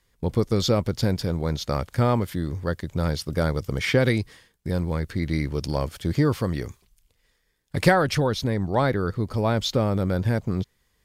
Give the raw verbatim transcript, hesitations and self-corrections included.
We'll put those up at ten ten wins dot com. If you recognize the guy with the machete, the N Y P D would love to hear from you. A carriage horse named Ryder, who collapsed on a Manhattan